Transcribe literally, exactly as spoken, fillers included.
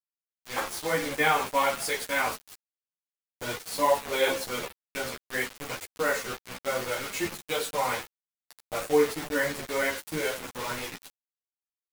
you know, it's weighing down five to six pounds. And it's soft lead, so it doesn't create too much pressure because uh, it shoots just fine. Uh, forty-two grains of coax two F is what I need.